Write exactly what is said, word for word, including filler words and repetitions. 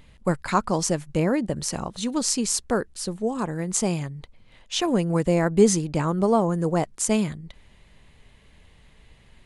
Where cockles have buried themselves, you will see spurts of water and sand, showing where they are busy down below in the wet sand.